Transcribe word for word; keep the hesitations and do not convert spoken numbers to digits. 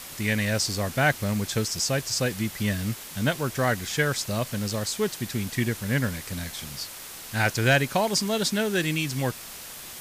The N A S is our backbone, which hosts a site-to-site V P N, a network drive to share stuff, and is our switch between two different internet connections. After that, he called us and let us know that he needs more